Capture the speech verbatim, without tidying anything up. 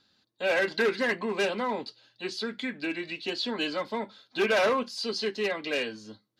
Elle devient gouvernante et s'occupe de l'éducation des enfants de la haute société anglaise.